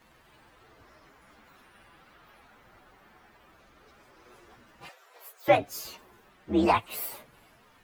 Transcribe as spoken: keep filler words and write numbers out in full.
Stretch, relax.